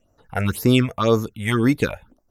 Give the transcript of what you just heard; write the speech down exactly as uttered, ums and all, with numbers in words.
on the theme of Eureka.